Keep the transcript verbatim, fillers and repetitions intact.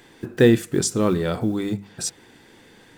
التيف بأستراليا هو